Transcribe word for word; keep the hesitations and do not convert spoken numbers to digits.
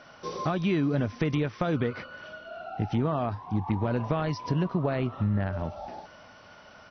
Are you an ophidiophobic? If you are, you'd be well advised to look away now.